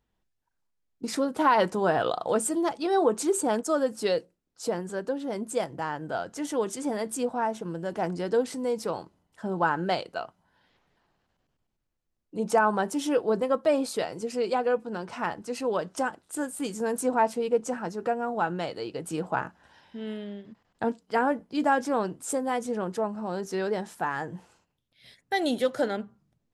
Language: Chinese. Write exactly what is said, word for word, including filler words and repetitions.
你说的太对了，我现在因为我之前做的选选择都是很简单的，就是我之前的计划什么的感觉都是那种很完美的，你知道吗？就是我那个备选，就是压根儿不能看，就是我这样自自己就能计划出一个正好就刚刚完美的一个计划，嗯，然后然后遇到这种现在这种状况，我就觉得有点烦。那你就可能